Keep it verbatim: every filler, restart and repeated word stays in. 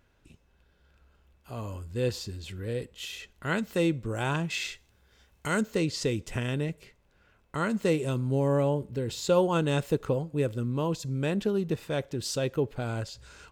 Oh, this is rich. Aren't they brash? Aren't they satanic? Aren't they immoral? They're so unethical. We have the most mentally defective psychopaths